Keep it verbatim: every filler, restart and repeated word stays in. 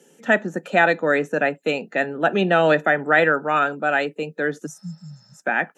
types of categories that I think, and let me know if I'm right or wrong, but I think there's the aspect.